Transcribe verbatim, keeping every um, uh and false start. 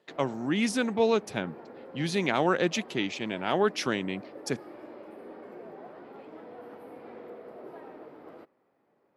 a reasonable attempt using our education and our training to